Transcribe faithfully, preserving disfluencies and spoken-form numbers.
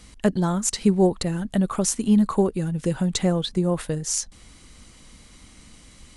At last he walked out and across the inner courtyard of the hotel to the office.